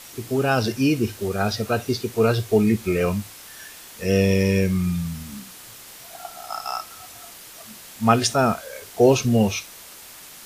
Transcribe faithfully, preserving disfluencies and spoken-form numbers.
και κουράζει, ήδη έχει κουράσει, απλά αρχίζει και κουράζει πολύ πλέον. Ε, μάλιστα κόσμος